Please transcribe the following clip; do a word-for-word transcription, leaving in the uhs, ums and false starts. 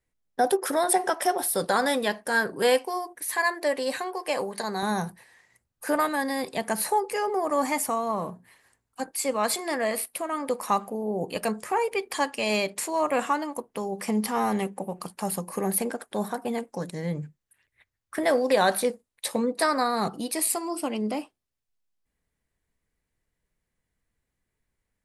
나도 그런 생각 해봤어. 나는 약간 외국 사람들이 한국에 오잖아. 그러면은 약간 소규모로 해서 같이 맛있는 레스토랑도 가고 약간 프라이빗하게 투어를 하는 것도 괜찮을 것 같아서 그런 생각도 하긴 했거든. 근데 우리 아직 젊잖아. 이제 스무 살인데?